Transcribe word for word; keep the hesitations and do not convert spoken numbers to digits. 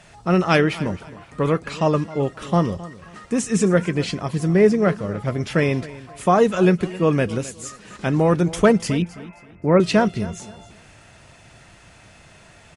and an Irish monk, Brother Colm O'Connell. This is in recognition of his amazing record of having trained five Olympic gold medalists and more than twenty world champions.